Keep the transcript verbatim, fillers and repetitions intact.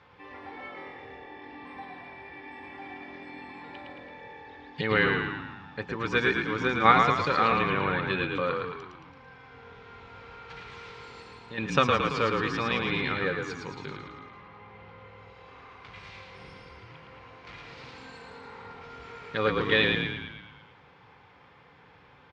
Anyway, it, was it was it in the last episode? I don't even know when I did it, but in some episode recently, we oh yeah, this is cool too. Yeah, like we're getting.